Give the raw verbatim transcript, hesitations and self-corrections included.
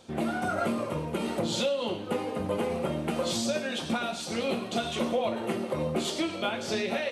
Zoom. Centers pass through and touch a quarter. Scoot back, say, hey.